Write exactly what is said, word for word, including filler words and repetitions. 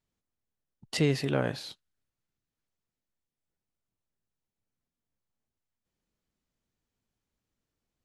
Sí, sí lo es.